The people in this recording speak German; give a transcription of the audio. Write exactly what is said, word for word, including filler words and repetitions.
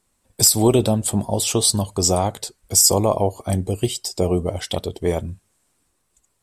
Es wurde dann vom Ausschuss noch gesagt, es solle auch ein Bericht darüber erstattet werden.